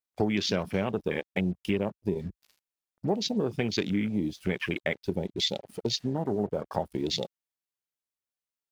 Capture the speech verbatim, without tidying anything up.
pull yourself out of that and get up there. What are some of the things that you use to actually activate yourself? It's not all about coffee, is it?